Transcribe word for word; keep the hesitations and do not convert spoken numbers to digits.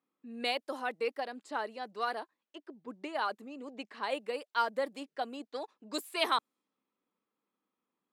ਮੈਂ ਤੁਹਾਡੇ ਕਰਮਚਾਰੀਆਂ ਦੁਆਰਾ ਇੱਕ ਬੁੱਢੇ ਆਦਮੀ ਨੂੰ ਦਿਖਾਏ ਗਏ ਆਦਰ ਦੀ ਕਮੀ ਤੋਂ ਗੁੱਸੇ ਹਾਂ।